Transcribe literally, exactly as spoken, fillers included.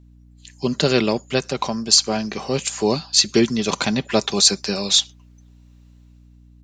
Untere Laubblätter kommen bisweilen gehäuft vor, sie bilden jedoch keine Blattrosette aus.